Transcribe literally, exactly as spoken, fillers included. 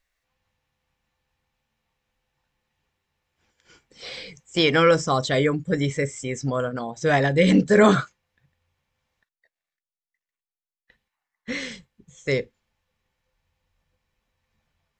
Sì, non lo so, cioè io un po' di sessismo lo noto, eh, là dentro. Sì.